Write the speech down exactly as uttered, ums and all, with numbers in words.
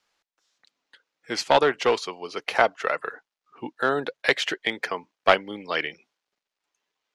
His father Joseph was a cab driver, who earned extra income by moonlighting.